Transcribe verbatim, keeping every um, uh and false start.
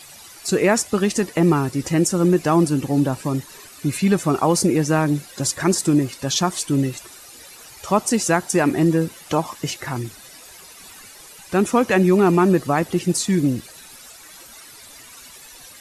Zuerst berichtet Emma, die Tänzerin mit Down-Syndrom, davon, wie viele von außen ihr sagen, das kannst du nicht, das schaffst du nicht. Trotzig sagt sie am Ende, doch, ich kann. Dann folgt ein junger Mann mit weiblichen Zügen.